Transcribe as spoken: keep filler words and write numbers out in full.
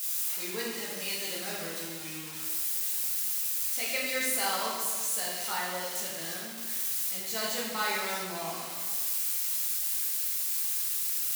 We wouldn't have handed him over to you. Take him yourselves, said Pilate to them, and judge him by your own law.